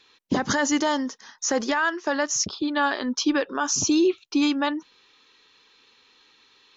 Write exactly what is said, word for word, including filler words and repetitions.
Herr Präsident! Seit Jahren verletzt China in Tibet massiv die Menschen.